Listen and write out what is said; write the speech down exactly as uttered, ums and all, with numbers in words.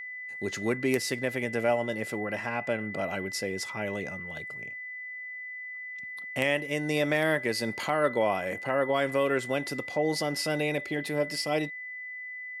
which would be a significant development if it were to happen, but I would say is highly unlikely. And in the Americas, in Paraguay, Paraguayan voters went to the polls on Sunday and appear to have decided